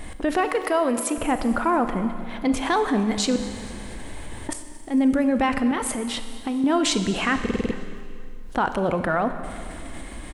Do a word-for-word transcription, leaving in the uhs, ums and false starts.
But if I could go and see Captain Carlton and tell him that she would, and then bring her back a message, I know she'd be happy, thought the little girl.